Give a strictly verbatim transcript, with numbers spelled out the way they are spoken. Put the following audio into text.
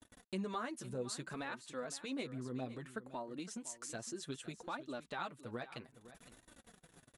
In the minds of those who come after us, we may be remembered for qualities and successes which we quite left out of the reckoning.